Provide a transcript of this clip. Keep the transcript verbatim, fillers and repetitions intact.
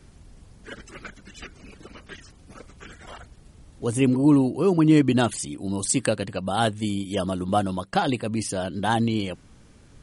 Waziri Mwigulu, wewe mwenyewe binafsi umehusika katika baadhi ya malumbano makali kabisa ndani ya